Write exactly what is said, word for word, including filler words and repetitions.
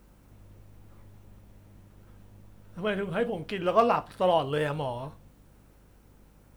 ทำไมถึงให้ผมกินแล้วก็หลับตลอดเลยอะหมอ